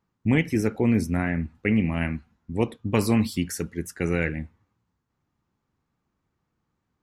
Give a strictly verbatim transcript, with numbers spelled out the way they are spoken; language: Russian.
Мы эти законы знаем, понимаем. Вот бозон Хиггса предсказали.